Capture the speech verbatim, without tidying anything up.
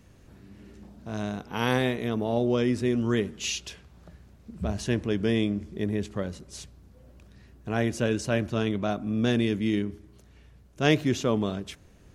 Uh, I am always enriched by simply being in His presence. And I can say the same thing about many of you. Thank you so much